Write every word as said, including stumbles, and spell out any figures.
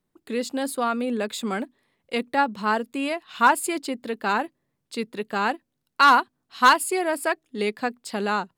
कृष्णस्वामी लक्ष्मण एकटा भारतीय हास्यचित्रकार, चित्रकार आ हास्यरसक लेखक छलाह।